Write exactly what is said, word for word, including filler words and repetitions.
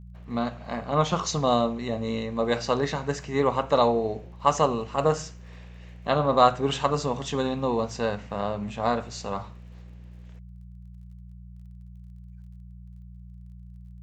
ما انا شخص ما يعني ما بيحصليش احداث كتير، وحتى لو حصل حدث انا ما بعتبروش حدث وما باخدش بالي منه وبنساه، فمش عارف الصراحة.